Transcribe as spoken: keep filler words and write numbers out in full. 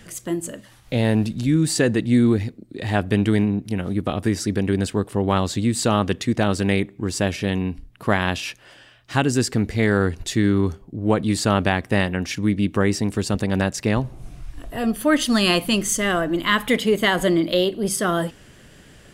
expensive. And you said that you have been doing, you know, you've obviously been doing this work for a while. So you saw the two thousand eight recession crash. How does this compare to what you saw back then? And should we be bracing for something on that scale? Unfortunately, I think so. I mean, after two thousand eight, we saw